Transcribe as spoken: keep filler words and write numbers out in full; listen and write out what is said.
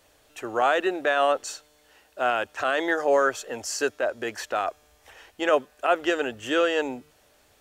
to ride in balance, uh, time your horse, and sit that big stop. You know, I've given a jillion